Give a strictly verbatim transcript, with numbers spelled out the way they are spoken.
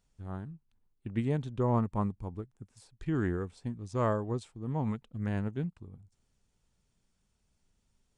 time, it began to dawn upon the public that the superior of Saint Lazare was for the moment a man of influence.